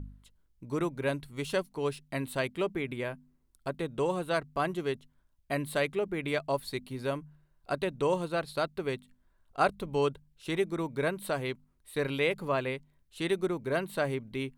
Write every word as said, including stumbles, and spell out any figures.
Guru Granth ਵਿਸ਼ਵਕੋਸ਼ encyclopedia ਅਤੇ ਦੋ ਹਜ਼ਾਰ ਪੰਜ ਵਿੱਚ ਐਨਸਾਈਕਲੋਪੀਡੀਆ ਆਫ ਸਿੱਖਇਜ਼ਮ ਅਤੇ ਦੋ ਹਜ਼ਾਰ ਸੱਤ ਵਿੱਚ ਅਰਥਬੋਧ ਸ੍ਰੀ ਗੁਰੂ ਗ੍ਰੰਥ ਸਾਹਿਬ ਸਿਰਲੇਖ ਵਾਲੇ ਸ੍ਰੀ ਗੁਰੂ ਗ੍ਰੰਥ ਸਾਹਿਬ ਦੀ